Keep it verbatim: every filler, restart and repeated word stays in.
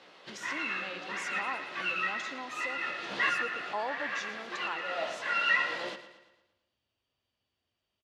He soon made his mark in the national circuit, sweeping all the Juno titles.